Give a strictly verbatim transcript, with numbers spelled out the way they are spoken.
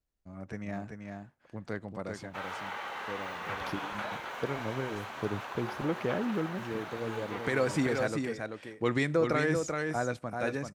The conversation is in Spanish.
No tenía, no tenía punto de comparación. Punto de comparación. Pero, pero, sí, pero no, pero, pero pues, es lo que hay igualmente. Pero sí, o sea, sí, o sea, lo que volviendo, volviendo otra vez, otra vez a las pantallas, a las pantallas